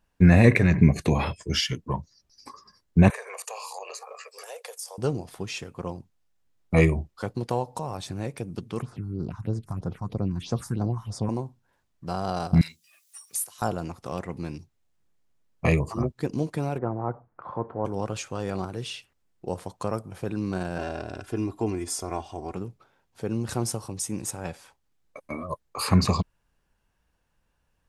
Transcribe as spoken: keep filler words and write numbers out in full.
النهاية كانت مفتوحة في وش إجرام. النهاية كانت مفتوحة خالص على فكرة. النهاية كانت صادمة في وش إجرام. أيوه. كانت متوقعة عشان هي كانت بتدور في الأحداث بتاعة الفترة إن الشخص اللي معاه حصانة ده مم. استحالة إنك تقرب منه. أيوه فعلا. ممكن ممكن أرجع معاك خطوة لورا شوية معلش، وأفكرك بفيلم آه، فيلم كوميدي الصراحة برضو، فيلم خمسة وخمسين إسعاف. خمسة وخمسين